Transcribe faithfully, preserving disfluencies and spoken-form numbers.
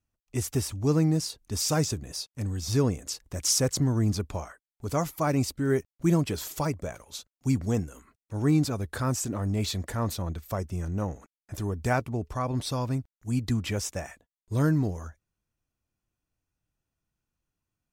It's this willingness, decisiveness, and resilience that sets Marines apart. With our fighting spirit, we don't just fight battles, we win them. Marines are the constant our nation counts on to fight the unknown. And through adaptable problem solving, we do just that. Learn more.